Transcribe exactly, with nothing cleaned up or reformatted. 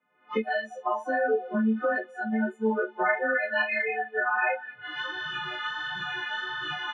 Because also, when you put something that's a little bit brighter in that area of your eye,